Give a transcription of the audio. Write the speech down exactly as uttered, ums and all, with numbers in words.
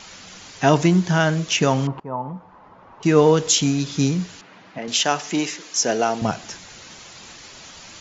Alvin Tan Cheong Kheng, Teo Chee Hean, and Shaffiq Selamat.